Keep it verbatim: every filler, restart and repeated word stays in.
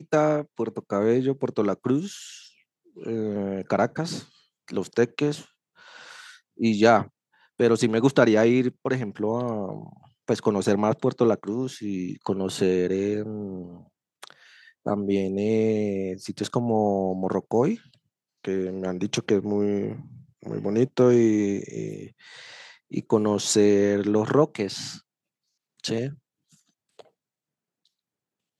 Puerto Cabello, Puerto La Cruz, eh, Caracas, Los Teques y ya. Pero sí me gustaría ir, por ejemplo, a pues conocer más Puerto La Cruz y conocer eh, también eh, sitios como Morrocoy, que me han dicho que es muy, muy bonito, y, y, y conocer Los Roques, ¿sí?